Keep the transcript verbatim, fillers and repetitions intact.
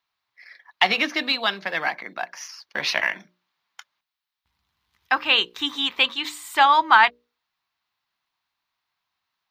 I think it's going to be one for the record books, for sure. Okay, Kiki, thank you so much.